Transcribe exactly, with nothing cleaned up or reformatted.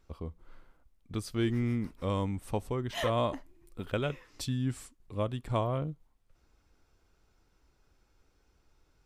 Sache. Deswegen ähm, verfolge ich da relativ radikal